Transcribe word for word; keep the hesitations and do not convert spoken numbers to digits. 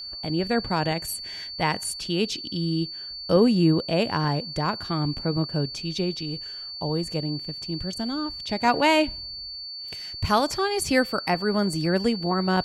any of their products. That's T H E O U A I dot com, promo code T J G, always getting fifteen percent off. Check out Way. Peloton is here for everyone's yearly warm-up